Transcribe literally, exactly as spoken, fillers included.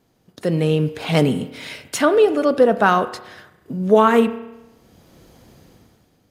the name Penny. Tell me a little bit about why